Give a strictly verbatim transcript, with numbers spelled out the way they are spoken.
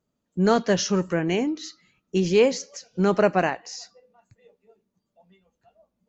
Notes sorprenents i gests no preparats.